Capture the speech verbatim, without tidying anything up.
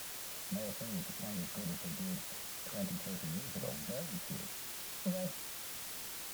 may have been quite as good as they did twenty, thirty years ago. Very few. Well,